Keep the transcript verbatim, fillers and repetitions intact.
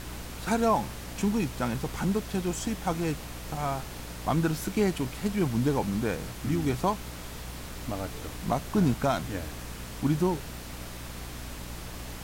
사령 중국 입장에서 반도체도 수입하게 다 마음대로 쓰게 해줘, 해주면 문제가 없는데 미국에서 막았죠. 막으니까 예. 우리도